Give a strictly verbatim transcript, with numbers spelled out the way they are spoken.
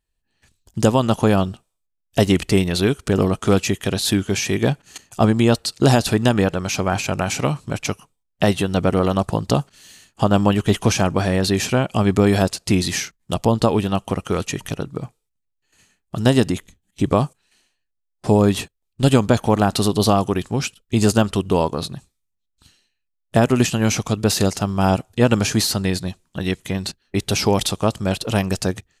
De vannak olyan egyéb tényezők, például a költségkeret szűkössége, ami miatt lehet, hogy nem érdemes a vásárlásra, mert csak egy jönne belőle naponta, hanem mondjuk egy kosárba helyezésre, amiből jöhet tíz is naponta, ugyanakkor a költségkeretből. A negyedik hiba, hogy nagyon bekorlátozod az algoritmust, így ez nem tud dolgozni. Erről is nagyon sokat beszéltem már, érdemes visszanézni egyébként itt a shortsokat, mert rengeteg